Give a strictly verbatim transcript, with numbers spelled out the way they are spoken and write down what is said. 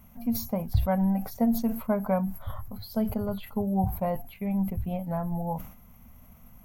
The United States ran an extensive program of psychological warfare during the Vietnam War.